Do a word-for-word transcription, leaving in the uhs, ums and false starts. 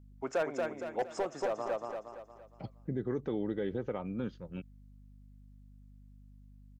보장이, 보장이 없어지잖아. 없어지잖아. 근데 그렇다고 우리가 이 회사를 안 다닐 수는 없는.